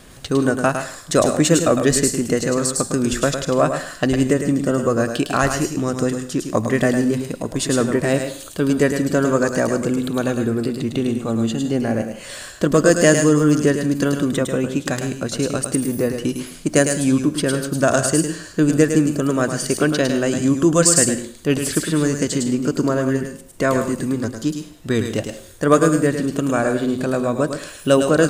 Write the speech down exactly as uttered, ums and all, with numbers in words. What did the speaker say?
ठेवू नका। जे official updates येतील त्याच्यावरच फक्त विश्वास ठेवा। आणि विद्यार्थी मित्रांनो बघा की आज ही महत्त्वाची अपडेट आलेली आहे, ऑफिशियल अपडेट आहे। तर विद्यार्थी मित्रांनो बघा त्याबद्दल मी तुम्हाला व्हिडिओमध्ये डिटेल इन्फॉर्मेशन देणार आहे। तर बघा त्याचबरोबर विद्यार्थी मित्रांनो तुमच्यापैकी काही असे असतील विद्यार्थी की त्यांचं यूट्यूब चॅनलसुद्धा असेल, तर विद्यार्थी मित्रांनो माझं सेकंड चॅनल आहे यूट्यूबर्ससाठी, तर डिस्क्रिप्शनमध्ये त्याची लिंक तुम्हाला मिळेल, त्यावरती तुम्ही नक्की भेट द्या। तर बघा विद्यार्थी मित्रांनो बारावीच्या निकालाबाबत लवकरच